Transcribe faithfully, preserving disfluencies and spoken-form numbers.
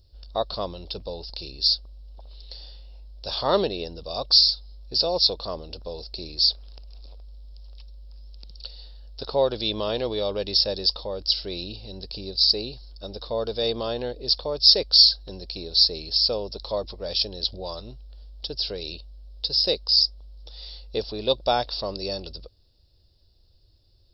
are common to both keys. The harmony in the box is also common to both keys. The chord of E minor, we already said, is chord three in the key of C, and the chord of A minor is chord six in the key of C, so the chord progression is one to three to six. If we look back from the end of the